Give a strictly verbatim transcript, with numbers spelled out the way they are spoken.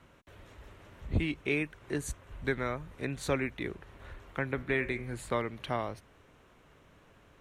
He ate his dinner in solitude, contemplating his solemn task.